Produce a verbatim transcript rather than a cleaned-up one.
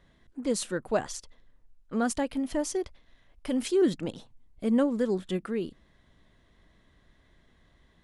This request, must I confess it, confused me in no little degree.